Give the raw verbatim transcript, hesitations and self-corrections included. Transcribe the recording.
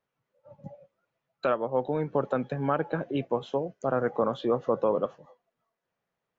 Trabajó con importantes marcas y posó para reconocidos fotógrafos.